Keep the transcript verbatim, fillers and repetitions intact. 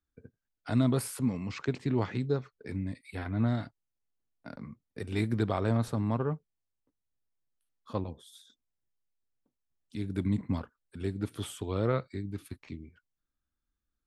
انا بس م- مشكلتي الوحيده في ان يعني انا أم، اللي يكذب عليا مثلا مره خلاص يكذب مية مره، اللي يكذب في الصغيره يكذب في الكبير.